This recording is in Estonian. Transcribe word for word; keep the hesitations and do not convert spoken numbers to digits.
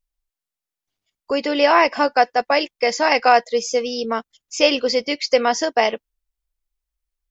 Kui tuli aeg hakata palke saekaatrisse viima, selgus, et üks tema sõber